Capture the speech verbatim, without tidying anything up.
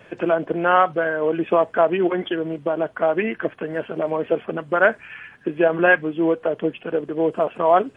ትላንትና በወሊሶ አካባቢ ወንጪ በሚባል አካባቢ ከፍተኛ ሰላማዊ ሰልፍ ነበረ። እዚያም ላይ ብዙ ወጣቶች ተደብድበው ታስረዋል።